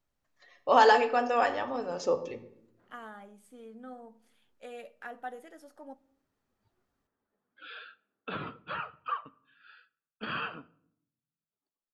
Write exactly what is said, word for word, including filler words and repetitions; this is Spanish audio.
Ojalá que cuando vayamos no sople. Ay, sí, no. Eh, al parecer eso es como